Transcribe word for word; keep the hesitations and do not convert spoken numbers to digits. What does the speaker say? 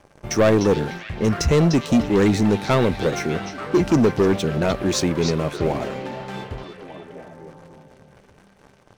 dry litter, and tend to keep raising the column pressure, thinking the birds are not receiving enough water.